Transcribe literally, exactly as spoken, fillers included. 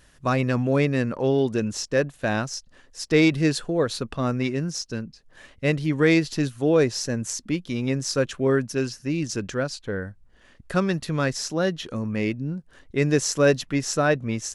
Wainamoinen, old and steadfast, stayed his horse upon the instant, and he raised his voice, and speaking in such words as these addressed her. Come into my sledge, O maiden, in this sledge beside me